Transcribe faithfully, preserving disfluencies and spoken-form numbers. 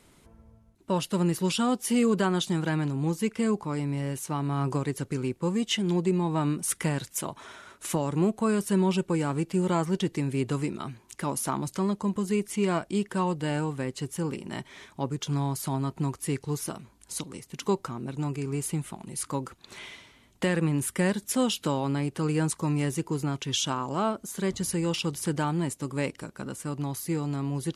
Poštovani slušaoci, u današnjem vremenu muzike u kojem je s vama Gorica Pilipović nudimo vam skerco, formu koja se može pojaviti u različitim vidovima, kao samostalna kompozicija i kao deo veće celine, obično sonatnog ciklusa, solističkog, kamernog ili simfonijskog. Termin skerco, što na italijanskom jeziku znači šala, sreće se još od sedamnaestog veka, kada se odnosio na muzičku